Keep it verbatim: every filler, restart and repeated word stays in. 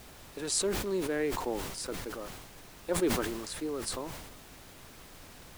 "It is certainly very cold," said the guard. "Everybody must feel it so."